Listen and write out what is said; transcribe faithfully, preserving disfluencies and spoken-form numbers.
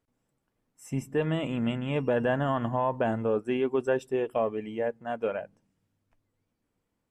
سیستم ایمنی بدن آنها به اندازهی گذشته قابلیت ندارد.